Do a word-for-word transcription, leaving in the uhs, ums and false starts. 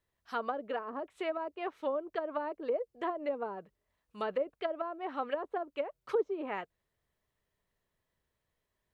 हमर ग्राहक सेवाकेँ फोन करबाक लेल धन्यवाद। मदति करबामे हमरा सभकेँ खुशी होयत।